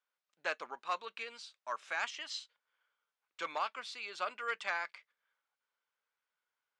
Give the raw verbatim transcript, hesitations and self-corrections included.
that the Republicans are fascists, democracy is under attack,